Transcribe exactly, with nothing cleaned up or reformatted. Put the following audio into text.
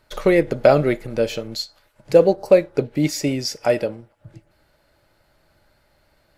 To create the boundary conditions, double-click the B Cs item.